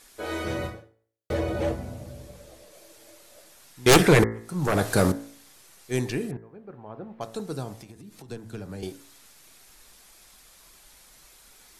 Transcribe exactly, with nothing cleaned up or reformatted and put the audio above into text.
நேயர்களுக்கும் வணக்கம். இன்று நவம்பர் மாதம் பத்தொன்பதாம் தேதி புதன்கிழமை.